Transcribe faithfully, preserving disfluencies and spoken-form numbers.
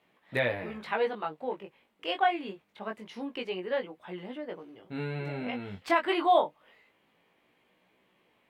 네. 요즘 자외선 많고 이렇게 깨 관리, 저 같은 죽은 깨쟁이들은 요 관리를 해줘야 되거든요. 음. 네. 자, 그리고